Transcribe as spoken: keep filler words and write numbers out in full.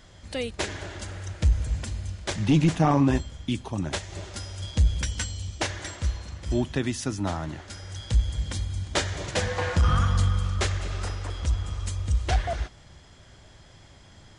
To je ikona. Digitalne ikone. Putevi saznanja.